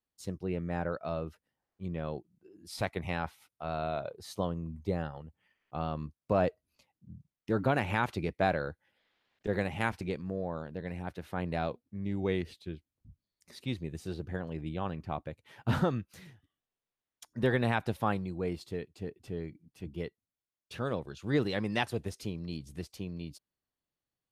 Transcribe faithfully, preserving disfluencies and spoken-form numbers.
simply a matter of, you know, second half uh, slowing down. Um, but they're going to have to get better. They're going to have to get more. They're going to have to find out new ways to, excuse me, this is apparently the yawning topic. Um, they're going to have to find new ways to, to, to, to get turnovers. Really. I mean, that's what this team needs. This team needs